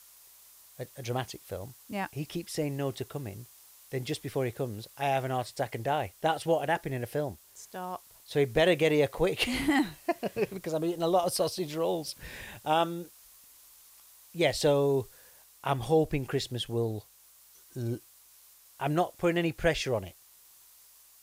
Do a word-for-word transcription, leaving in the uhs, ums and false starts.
a, a dramatic film. Yeah. He keeps saying no to coming. Then just before he comes, I have an heart attack and die. That's what had happened in a film. Stop. So he better get here quick because I'm eating a lot of sausage rolls. Um, yeah, so I'm hoping Christmas will... L- I'm not putting any pressure on it.